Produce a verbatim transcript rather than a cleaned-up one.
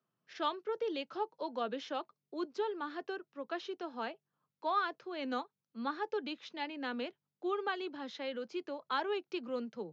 সম্প্রতি লেখক ও গবেষক উজ্জ্বল মাহাতোর প্রকাশিত হয় কঁ আথু এন মাহাতো ডিকশনারি নামের কুড়মালি ভাষায় রচিত আরও একটি গ্রন্থ।